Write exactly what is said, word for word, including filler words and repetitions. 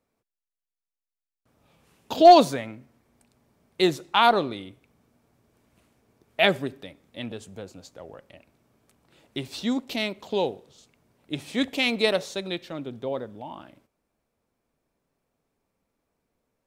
Closing is utterly everything in this business that we're in. If you can't close, if you can't get a signature on the dotted line,